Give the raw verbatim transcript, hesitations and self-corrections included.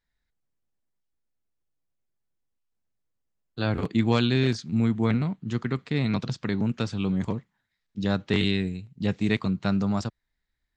Claro, igual es muy bueno. Yo creo que en otras preguntas a lo mejor ya te, ya te iré contando más